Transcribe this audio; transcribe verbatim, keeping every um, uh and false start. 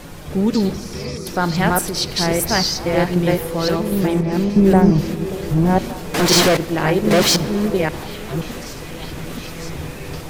Gut, Barmherzigkeit werden mir folgen mein Leben lang. Und ich werde bleiben, der